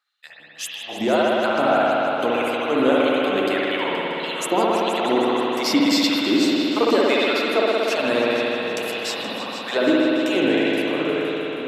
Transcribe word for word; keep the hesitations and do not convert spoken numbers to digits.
Στο Μουντιάλ Κατάρ, τον ερχόμενο Νοέμβριο και τον Δεκέμβριο, στο άκουσμα της είδησης αυτής, πρώτη αντίδραση θα μπορούσε να είναι. Δηλαδή, τι εννοεί αυτό?